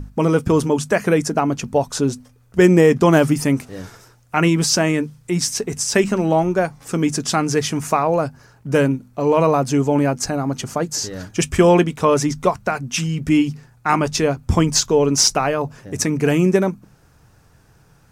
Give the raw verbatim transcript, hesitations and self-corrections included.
one of Liverpool's most decorated amateur boxers, been there, done everything. Yeah. And he was saying, it's, it's taken longer for me to transition Fowler than a lot of lads who've only had ten amateur fights. Yeah. Just purely because he's got that G B amateur point-scoring style. Yeah. It's ingrained in him.